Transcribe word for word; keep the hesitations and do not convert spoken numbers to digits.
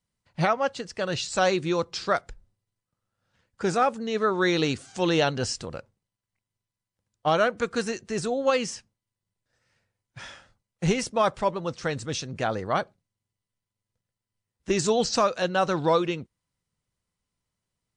how much it's going to save your trip. Because I've never really fully understood it. I don't, because it, there's always, here's my problem with Transmission Gully, right? There's also another roading